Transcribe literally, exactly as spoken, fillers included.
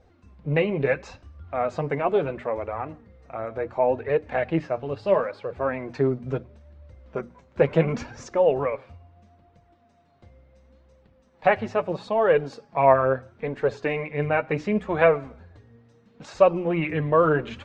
named it uh, something other than Troodon. Uh, they called it Pachycephalosaurus, referring to the, the thickened skull roof. Pachycephalosaurids are interesting in that they seem to have suddenly emerged